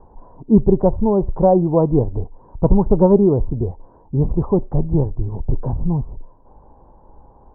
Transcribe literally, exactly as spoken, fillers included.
и прикоснулась к краю его одежды, потому что говорила себе: если хоть к одежде его прикоснусь,